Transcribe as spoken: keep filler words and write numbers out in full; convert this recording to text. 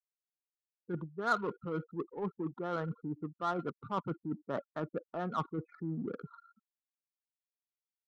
The developers would also guarantee to buy the property back at the end of the three years.